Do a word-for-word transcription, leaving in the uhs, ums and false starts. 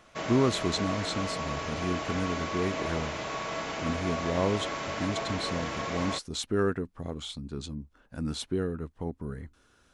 Lewis was now sensible that he had committed a great error when he had roused against himself at once the spirit of Protestantism and the spirit of popery.